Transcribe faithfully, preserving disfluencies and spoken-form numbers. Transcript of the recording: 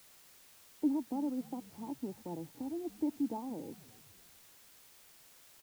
And how about we stop cashmere sweaters starting at fifty dollars?